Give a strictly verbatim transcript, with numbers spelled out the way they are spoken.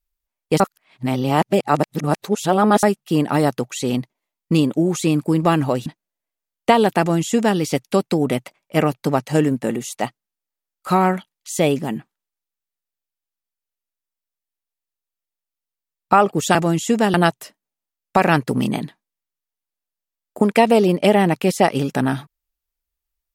Ja ne läpe avattuvat salamasaikiin ajatuksiin, niin uusiin kuin vanhoihin. Tällä tavoin syvälliset totuudet erottuvat hölynpölystä. Carl Sagan. Alkusavoin syvällänat, parantuminen. Kun kävelin eräänä kesäiltana